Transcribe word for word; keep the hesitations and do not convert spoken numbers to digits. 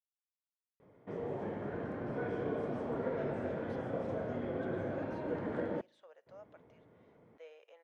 Sobre todo a partir de